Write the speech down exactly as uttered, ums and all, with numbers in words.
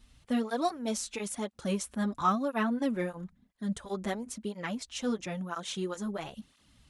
Their little mistress had placed them all around the room and told them to be nice children while she was away.